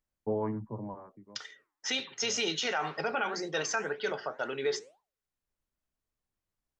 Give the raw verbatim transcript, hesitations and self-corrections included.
o informatico. Sì, sì, sì, c'era, è proprio una cosa interessante perché io l'ho fatta all'università.